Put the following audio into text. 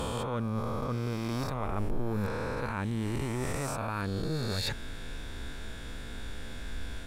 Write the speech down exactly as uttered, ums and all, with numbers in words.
นนลีจังหวัดลำพูนสถานีวิทยุเทศบาลหัวช้าง